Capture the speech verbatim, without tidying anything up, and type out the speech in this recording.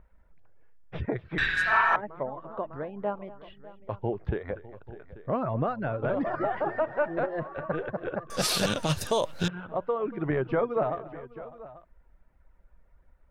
My fault, I've got brain damage. Oh dear. Right, on that note then. I thought I thought it was going to be a joke, that.